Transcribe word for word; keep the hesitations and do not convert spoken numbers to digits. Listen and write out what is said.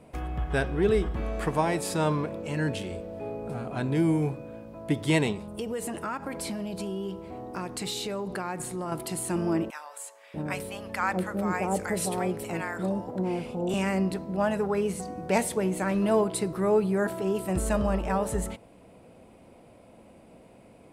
that really provides some energy, uh, a new beginning. It was an opportunity uh, to show God's love to someone else. I think God I provides think God our provides strength and our hope. and our hope. And one of the ways, best ways I know to grow your faith in someone else's